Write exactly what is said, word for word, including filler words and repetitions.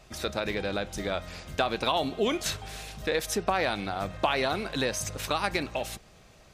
Verteidiger der Leipziger David Raum und der F C Bayern. Bayern lässt Fragen offen.